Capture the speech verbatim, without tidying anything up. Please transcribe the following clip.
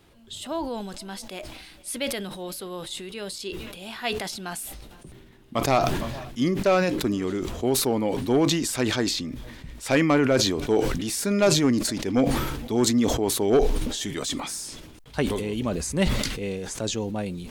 正午をもちましてすべての放送を終了し停配いたします。またインターネットによる放送の同時再配信、サイマルラジオとリッスンラジオについても同時に放送を終了します。はい、えー、今ですね、えー、スタジオ前に